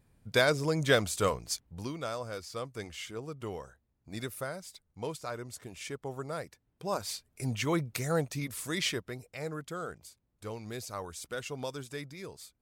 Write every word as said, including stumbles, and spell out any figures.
Dazzling gemstones. Blue Nile has something she'll adore. Need it fast? Most items can ship overnight. Plus, enjoy guaranteed free shipping and returns. Don't miss our special Mother's Day deals.